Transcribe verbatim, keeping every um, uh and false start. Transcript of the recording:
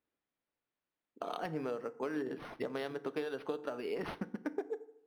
Ay, ni me lo recuerdes. Ya mañana me toca ir a la escuela otra vez.